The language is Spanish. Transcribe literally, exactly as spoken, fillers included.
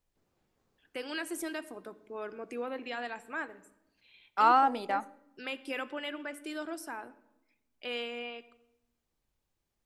Tengo una sesión de fotos por motivo del Día de las Madres. Ah, Entonces, mira. me quiero poner un vestido rosado, eh,